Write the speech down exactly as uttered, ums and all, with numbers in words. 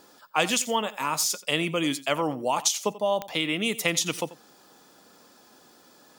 I just want to ask anybody who's ever watched football, paid any attention to football,